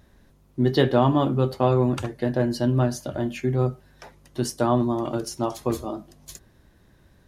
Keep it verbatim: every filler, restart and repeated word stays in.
Mit der Dharma-Übertragung erkennt ein Zen-Meister einen Schüler des Dharma als Nachfolger an.